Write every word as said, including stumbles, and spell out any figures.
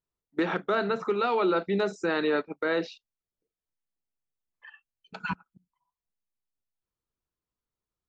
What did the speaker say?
بيحبها الناس كلها ولا في ناس يعني ما بتحبهاش؟